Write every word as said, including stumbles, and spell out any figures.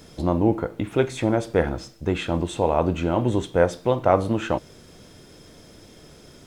na nuca e flexione as pernas, deixando o solado de ambos os pés plantados no chão.